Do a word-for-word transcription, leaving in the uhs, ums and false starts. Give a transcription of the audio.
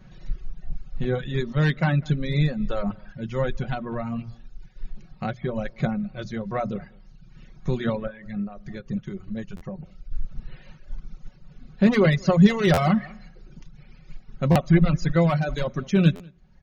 You're, you're very kind to me and uh, a joy to have around. I feel I can, as your brother, pull your leg and not to get into major trouble. Anyway, so here we are. About three months ago, I had the opportunity